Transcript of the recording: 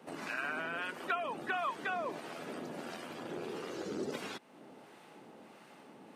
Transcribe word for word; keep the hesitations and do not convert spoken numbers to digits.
And go, go, go!